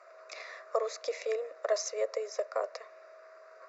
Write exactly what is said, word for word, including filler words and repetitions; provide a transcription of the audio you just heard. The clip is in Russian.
русский фильм рассветы и закаты